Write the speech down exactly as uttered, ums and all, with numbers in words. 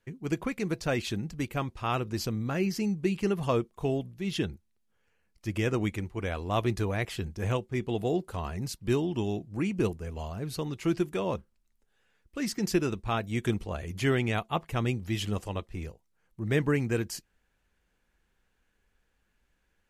with a quick invitation to become part of this amazing beacon of hope called Vision. Together we can put our love into action to help people of all kinds build or rebuild their lives on the truth of God. Please consider the part you can play during our upcoming Visionathon appeal, remembering that it's